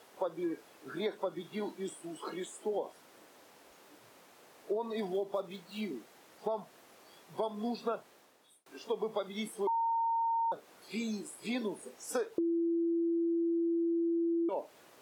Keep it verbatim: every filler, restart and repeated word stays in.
грех победил Иисус Христос. Он его победил. Вам, вам нужно, чтобы победить свой сдвинуться с